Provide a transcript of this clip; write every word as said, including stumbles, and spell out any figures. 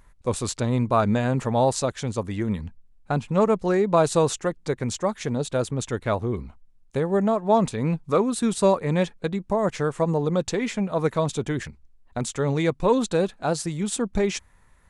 though sustained by men from all sections of the Union, and notably by so strict a constructionist as Mister Calhoun. There were not wanting those who saw in it a departure from the limitation of the Constitution, and sternly opposed it as the usurpation